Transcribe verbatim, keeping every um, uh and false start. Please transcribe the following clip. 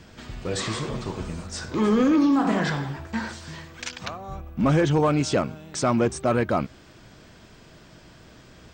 Բայց թողը գնացել։ Հիմա դրա ժամանակն է։ Մհեր Հովանիսյան, քսանվեց տարեկան։